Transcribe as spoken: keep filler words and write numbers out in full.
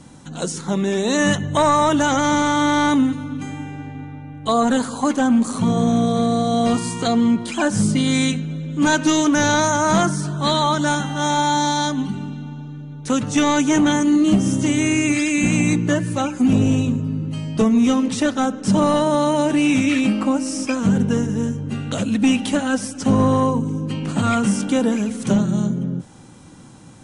از همه عالم آره خودم خواستم کسی ندونه از حالم، تو جای من نیستی بفهمی دنیام چقدر تاریک و سرده، قلبی که از تو پس گرفتم